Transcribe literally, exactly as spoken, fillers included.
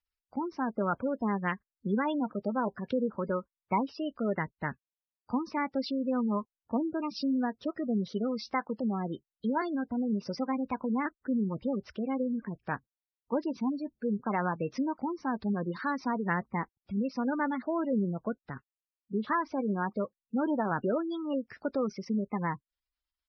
コンサートはポーターが祝いの言葉をかけるほど大成功だった。コンサート終了後、コンドラ神は局部に披露したこともあり、祝いのために注がれたコニャックにも手をつけられなかった。ごじさんじゅっぷんからは別のコンサートのリハーサルがあったためそのままホールに残った。リハーサルの後、ノルダは病院へ行くことを勧めたが、